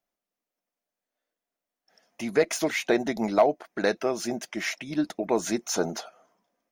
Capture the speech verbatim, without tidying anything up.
Die wechselständigen Laubblätter sind gestielt oder sitzend.